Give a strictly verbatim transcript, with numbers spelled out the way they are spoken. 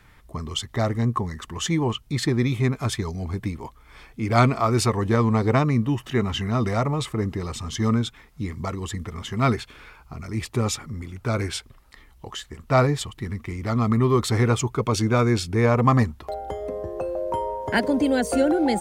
cuando se cargan con explosivos y se dirigen hacia un objetivo. Irán ha desarrollado una gran industria nacional de armas frente a las sanciones y embargos internacionales. Analistas militares occidentales sostienen que Irán a menudo exagera sus capacidades de armamento. A continuación, un